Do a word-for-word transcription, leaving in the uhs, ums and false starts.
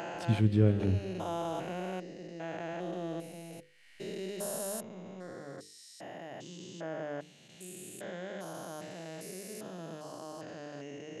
Si je dirais.